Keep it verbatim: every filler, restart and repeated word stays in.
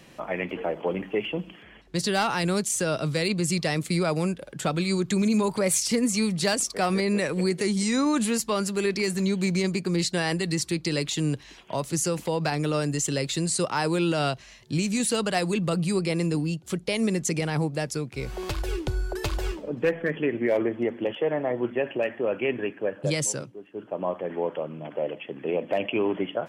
identify polling stations. Mister Rao, I know it's uh, a very busy time for you. I won't trouble you with too many more questions. You've just come in with a huge responsibility as the new B B M P Commissioner and the District Election Officer for Bangalore in this election. So I will uh, leave you, sir, but I will bug you again in the week for ten minutes again. I hope that's okay. Definitely, it will be always be a pleasure, and I would just like to again request that yes, sir. people should come out and vote on uh, the election day. And thank you, Disha.